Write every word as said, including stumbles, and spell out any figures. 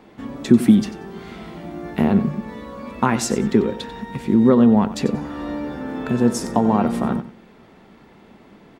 two feet. And I say do it if you really want to, because it's a lot of fun.